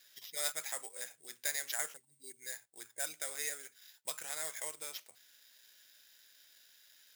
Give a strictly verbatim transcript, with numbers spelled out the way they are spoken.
واحدة فاتحة بُقّها، والتانية مش عارفة مهدّية ودنها، والتالتة وهي ب باكره أنا أوي الحوار ده يا اسطى.